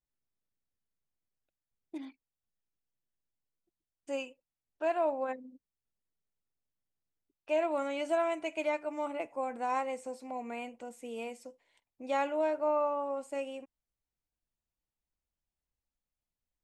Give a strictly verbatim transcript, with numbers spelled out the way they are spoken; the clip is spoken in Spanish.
Sí, pero bueno, qué bueno, yo solamente quería como recordar esos momentos y eso. Ya luego seguimos.